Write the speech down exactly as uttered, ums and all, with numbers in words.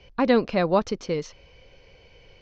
I don't care what it is.